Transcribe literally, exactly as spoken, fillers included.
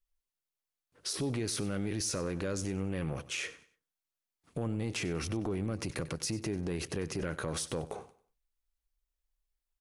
Sluge su namirisale gazdinu nemoć. On neće još dugo imati kapacitet da ih tretira kao stoku.